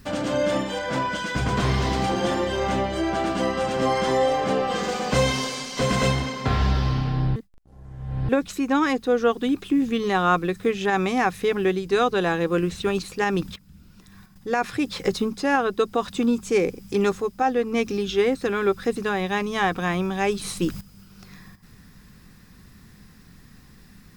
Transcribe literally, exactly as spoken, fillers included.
L'Occident est aujourd'hui plus vulnérable que jamais, affirme le leader de la révolution islamique. L'Afrique est une terre d'opportunités. Il ne faut pas le négliger, selon le président iranien Ebrahim Raïsi.